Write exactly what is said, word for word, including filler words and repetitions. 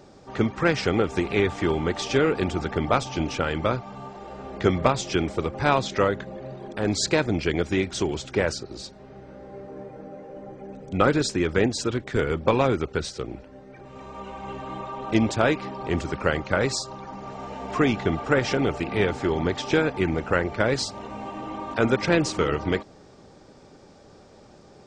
compression of the air-fuel mixture into the combustion chamber, combustion for the power stroke, and scavenging of the exhaust gases. Notice the events that occur below the piston. Intake into the crankcase, pre-compression of the air-fuel mixture in the crankcase, and the transfer of mixture